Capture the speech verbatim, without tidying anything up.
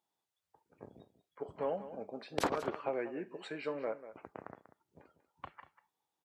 Pourtant, on continuera de travailler pour ces gens-là.